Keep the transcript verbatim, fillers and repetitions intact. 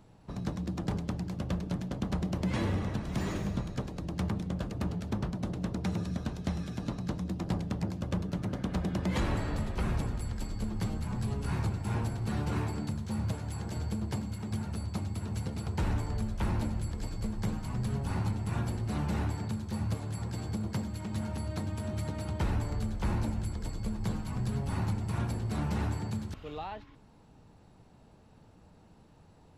last